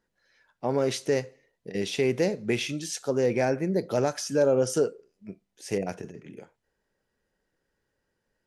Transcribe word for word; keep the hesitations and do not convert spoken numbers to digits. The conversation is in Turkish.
Ama işte e, şeyde beşinci skalaya geldiğinde galaksiler arası seyahat edebiliyor.